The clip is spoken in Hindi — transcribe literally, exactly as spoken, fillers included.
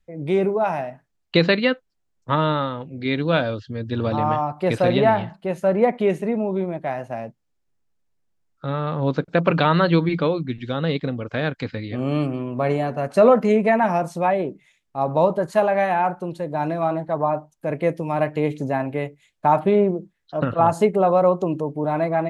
गेरुआ है। केसरिया। हाँ गेरुआ है उसमें, दिल वाले में। हाँ केसरिया केसरिया। नहीं है। केसरिया केसरी मूवी में का है शायद। हाँ हो सकता है, पर गाना जो भी कहो, गाना एक नंबर था यार केसरिया। हम्म हम्म, बढ़िया था। चलो ठीक है ना हर्ष भाई। आ, बहुत अच्छा लगा यार तुमसे गाने वाने का बात करके, तुम्हारा टेस्ट जान के। काफी क्लासिक लवर हो तुम तो, पुराने गाने